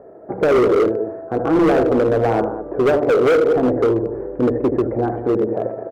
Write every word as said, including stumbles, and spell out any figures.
and analyze them in the lab to work out what chemicals the mosquitoes can actually detect.